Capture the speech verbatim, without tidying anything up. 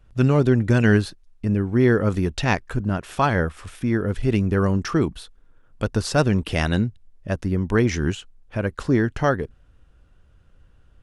The Northern gunners in the rear of the attack could not fire for fear of hitting their own troops, but the Southern cannon at the embrasures had a clear target.